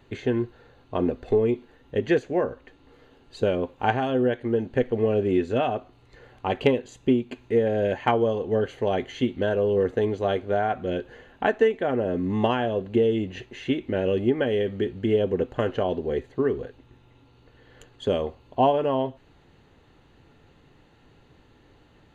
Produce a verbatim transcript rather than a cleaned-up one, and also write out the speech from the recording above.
on the point. It just worked. So I highly recommend picking one of these up. I can't speak uh, how well it works for like sheet metal or things like that, but I think on a mild gauge sheet metal you may be able to punch all the way through it. So all in all,